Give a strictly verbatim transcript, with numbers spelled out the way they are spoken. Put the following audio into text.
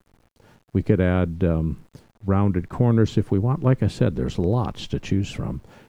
We could add um, rounded corners if we want. Like I said, there's lots to choose from.